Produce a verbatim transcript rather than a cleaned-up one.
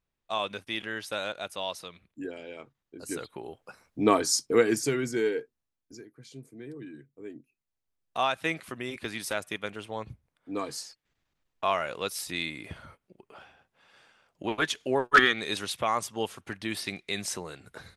Oh, in the theaters. That that's awesome. Yeah, yeah. It's That's good. so cool. Nice. Wait, so is it is it a question for me or you? I think. Uh, I think for me, because you just asked the Avengers one. Nice. All right, let's see. Which organ is responsible for producing insulin?